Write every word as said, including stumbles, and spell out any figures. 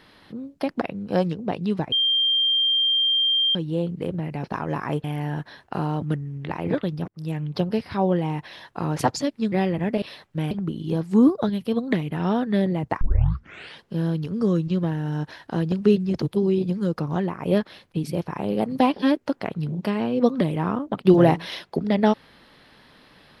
các bạn ờ, những bạn như vậy thời gian để mà đào tạo lại à, ờ, mình lại rất là nhọc nhằn trong cái khâu là ờ, sắp xếp, nhưng ra là nó đang mà đang bị ờ, vướng ở ngay cái vấn đề đó, nên là tạo ờ, những người như mà ờ, nhân viên như tụi tôi, những người còn ở lại á, thì sẽ phải gánh vác hết tất cả những cái vấn đề đó, mặc dù là Ừ. cũng đã nói